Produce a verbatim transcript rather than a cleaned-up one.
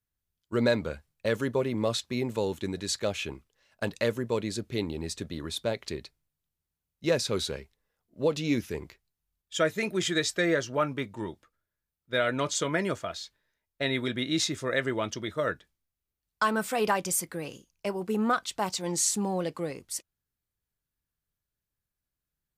Remember, everybody must be involved in the discussion, and everybody's opinion is to be respected. Yes, Jose. What do you think? So I think we should stay as one big group. There are not so many of us, and it will be easy for everyone to be heard. I'm afraid I disagree. It will be much better in smaller groups.